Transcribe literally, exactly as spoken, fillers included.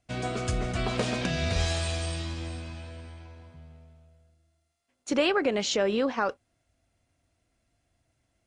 Today we're going to show you how